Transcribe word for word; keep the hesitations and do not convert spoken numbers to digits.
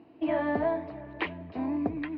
Yeah. Mm.